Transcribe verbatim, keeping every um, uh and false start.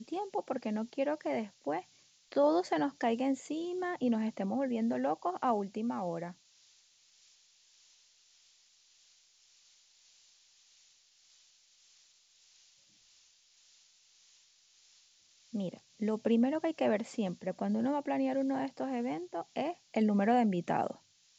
tiempo porque no quiero que después todo se nos caiga encima y nos estemos volviendo locos a última hora. Mira, lo primero que hay que ver siempre cuando uno va a planear uno de estos eventos es el número de invitados.